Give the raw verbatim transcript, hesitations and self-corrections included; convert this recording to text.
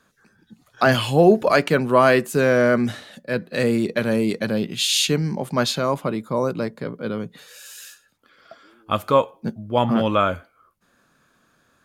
I hope I can ride um, at a at a at a shim of myself. How do you call it? Like uh, at a. I've got one more low.